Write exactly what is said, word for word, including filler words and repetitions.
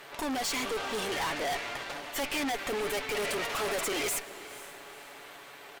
وما شهدت به الأعداء، فكانت مذكرة القادة الإسلاميين